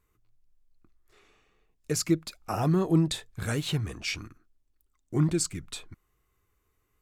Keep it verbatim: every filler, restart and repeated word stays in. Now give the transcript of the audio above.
Es gibt arme und reiche Menschen. Und es gibt